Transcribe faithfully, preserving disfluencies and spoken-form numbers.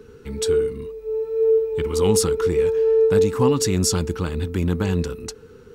tomb. It was also clear that equality inside the clan had been abandoned.